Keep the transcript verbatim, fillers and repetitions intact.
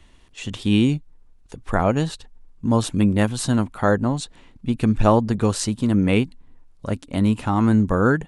Should he, the proudest, most magnificent of cardinals, be compelled to go seeking a mate like any common bird?